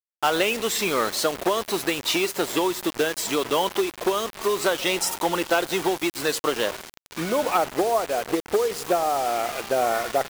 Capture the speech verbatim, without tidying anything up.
Além do senhor, são quantos dentistas ou estudantes de odonto e quantos agentes comunitários envolvidos nesse projeto? No, agora, depois da, da, da